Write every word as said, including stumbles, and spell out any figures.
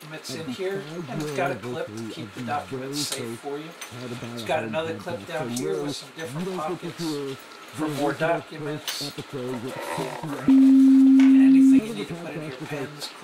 documents in here, and we've got a clip to keep the documents safe for you. It's got another clip down here with some different pockets for more documents. Anything you need to put in your pens,